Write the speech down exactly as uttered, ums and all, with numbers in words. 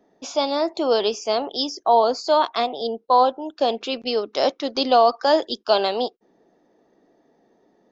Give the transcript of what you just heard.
Seasonal tourism is also an important contributor to the local economy.